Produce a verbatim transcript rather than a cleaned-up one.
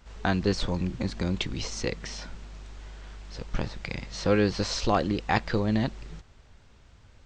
and this one is going to be six. So press OK. So there's a slightly echo in it.